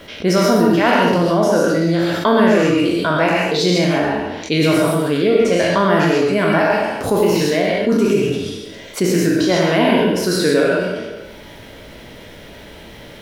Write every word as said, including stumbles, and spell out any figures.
Les enfants de cadre ont tendance à obtenir en majorité un bac général et les enfants d'ouvriers obtiennent en majorité un bac professionnel ou technique. C'est ce que Pierre Merle, sociologue,